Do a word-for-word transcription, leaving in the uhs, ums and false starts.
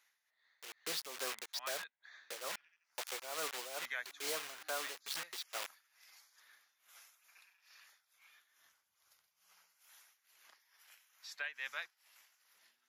És del deute extern, però ofegava el govern i feia augmentar el dèficit fiscal. Stay there, babe.